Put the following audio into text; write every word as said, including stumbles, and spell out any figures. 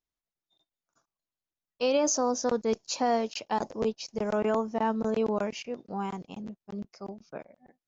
It is also the church at which the royal family worshipped when in Vancouver.